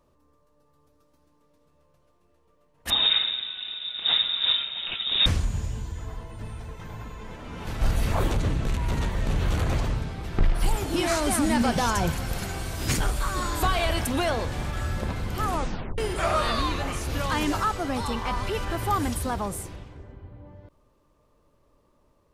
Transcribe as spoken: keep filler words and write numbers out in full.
Heroes never die. Fire at will. Power. I am operating at peak performance levels.